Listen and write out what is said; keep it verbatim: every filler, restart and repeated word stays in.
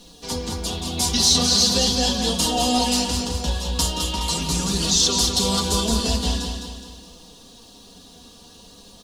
Il sole sveglia il mio cuore col mio irrisolto amore.